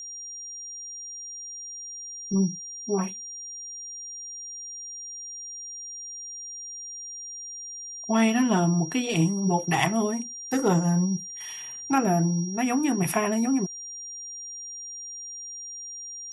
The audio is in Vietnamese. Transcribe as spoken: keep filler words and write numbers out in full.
Ừ. Ngoài Quay nó là một cái dạng bột đạm thôi, tức là nó là nó giống như mày pha, nó giống như